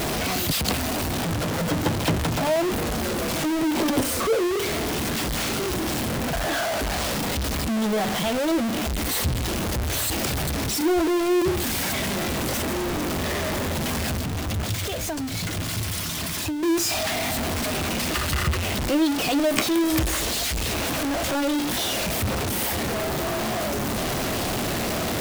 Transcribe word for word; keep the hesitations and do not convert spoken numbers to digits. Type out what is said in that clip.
Là thấy get some cheese, any kind of cheese, not like